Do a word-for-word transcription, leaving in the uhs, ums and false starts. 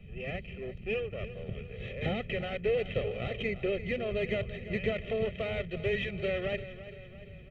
The actual build-up over there. How can I do it, though? I can't do it. You know, they got, you got four or five divisions there, right?